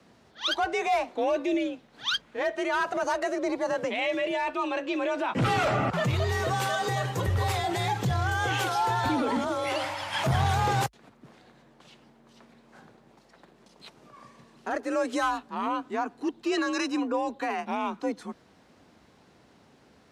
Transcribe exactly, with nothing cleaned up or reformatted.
तू को दी गए को दी नहीं ए तेरी आत्मा सागे तक तेरी पैदा दे ए मेरी आत्मा मर गई मरो जा दिल वाले कुत्ते ने अरे तिलो क्या हाँ? यार कुत्ती अंग्रेजी में डॉग का है हाँ? तो